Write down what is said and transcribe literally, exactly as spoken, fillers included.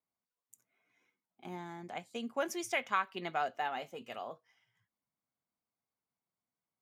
And I think once we start talking about them, I think it'll